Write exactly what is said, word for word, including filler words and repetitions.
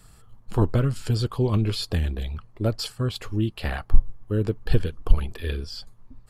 For better physical understanding, let's first recap where the pivot point is.